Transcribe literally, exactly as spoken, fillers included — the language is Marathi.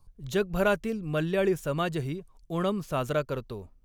जगभरातील मल्याळी समाजही ओणम साजरा करतो.